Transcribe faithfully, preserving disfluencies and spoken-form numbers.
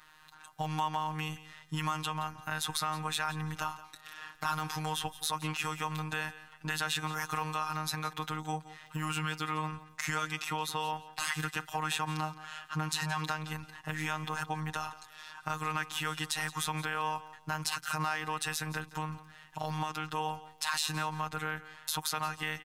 엄마 마음이 이만저만 속상한 것이 아닙니다. 나는 부모 속 썩인 기억이 없는데 내 자식은 왜 그런가 하는 생각도 들고, 요즘 애들은 귀하게 키워서 다 이렇게 버릇이 없나 하는 체념 담긴 위안도 해봅니다. 아, 그러나 기억이 재구성되어 난 착한 아이로 재생될 뿐, 엄마들도 자신의 엄마들을 속상하게